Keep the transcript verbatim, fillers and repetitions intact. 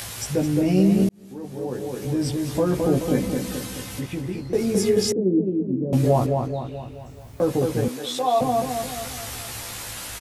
The main reward, this purple thing. If you beat the easier stage, you get one. Purple thing.